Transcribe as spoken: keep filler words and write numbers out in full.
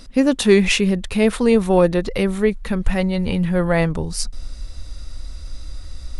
Hitherto she had carefully avoided every companion in her rambles.